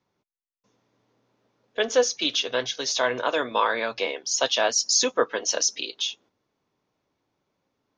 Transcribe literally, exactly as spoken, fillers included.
Princess Peach eventually starred in other Mario games such as Super Princess Peach.